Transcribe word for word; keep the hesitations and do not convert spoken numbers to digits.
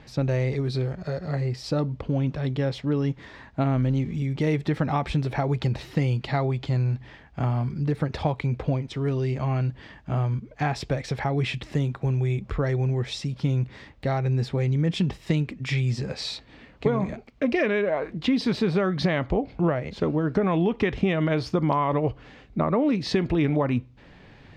Sunday. It was a, a, a sub point, I guess, really. Um, and you, you gave different options of how we can think, how we can, um, different talking points really on um, aspects of how we should think when we pray, when we're seeking God in this way. And you mentioned think Jesus. Can well, we, uh, again, uh, Jesus is our example. Right. So we're going to look at him as the model, not only simply in what he